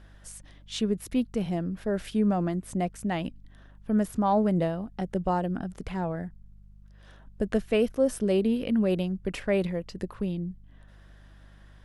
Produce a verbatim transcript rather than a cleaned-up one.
She would speak to him for a few moments next night from a small window at the bottom of the tower. But the faithless lady-in-waiting betrayed her to the queen.